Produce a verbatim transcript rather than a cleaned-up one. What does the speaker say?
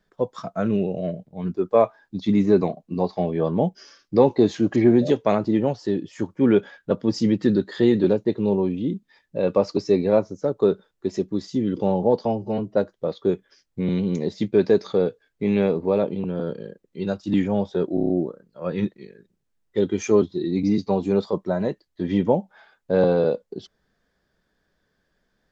propre à nous. On, on ne peut pas l'utiliser dans notre environnement. Donc, euh, ce que je veux dire par l'intelligence, c'est surtout le- la possibilité de créer de la technologie, euh, parce que c'est grâce à ça que, que c'est possible qu'on rentre en contact. Parce que hum, si peut-être euh, une, voilà, une, euh, une intelligence ou euh, une- quelque chose existe dans une autre planète de vivant, euh,